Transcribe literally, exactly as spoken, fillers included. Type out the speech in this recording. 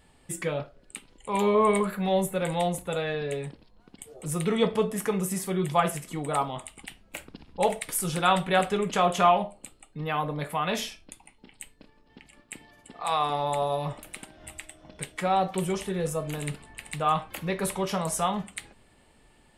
Иска. Ох, монстър е, монстър е. За другия път искам да си свалил двайсет килограма. Оп, съжалявам, приятелю, чао, чао. Няма да ме хванеш. А... Така, този още ли е зад мен? Да, нека скоча насам.